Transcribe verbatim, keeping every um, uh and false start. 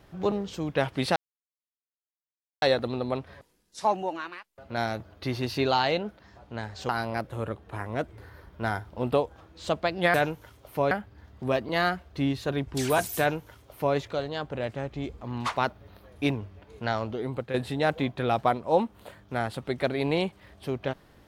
pun sudah bisa ya teman-teman. Sombong amat. Nah di sisi lain, nah sangat horeg banget. Nah untuk speknya dan voice wattnya di seribu watt dan voice call-nya berada di empat in. Nah untuk impedansinya di delapan ohm. Nah speaker ini sudah